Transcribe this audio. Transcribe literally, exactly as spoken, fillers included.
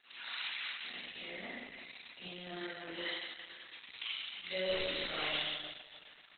And this